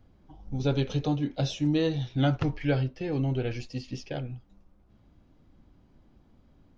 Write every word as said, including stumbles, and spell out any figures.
Vous avez prétendu assumer l'impopularité au nom de la justice fiscale.